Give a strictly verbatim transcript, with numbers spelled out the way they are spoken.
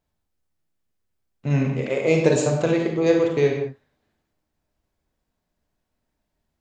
Mm, es es interesante el ejemplo de porque